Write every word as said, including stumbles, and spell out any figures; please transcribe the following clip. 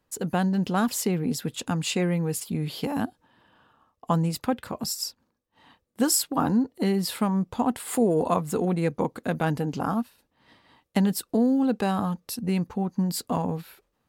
Abundant Life series, which I'm sharing with you here on these podcasts. This one is from part four of the audiobook Abundant Life, and it's all about the importance of